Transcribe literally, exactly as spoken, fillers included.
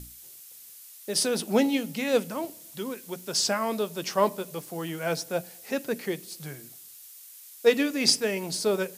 It says, when you give, don't do it with the sound of the trumpet before you as the hypocrites do. They do these things so that